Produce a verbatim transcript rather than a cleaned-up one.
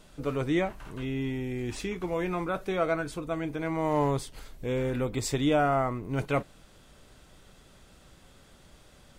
Todos los días, y sí, como bien nombraste, acá en el sur también tenemos eh, lo que sería nuestra